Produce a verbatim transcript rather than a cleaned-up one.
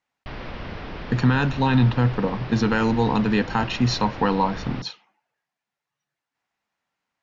The command line interpreter is available under the Apache Software License.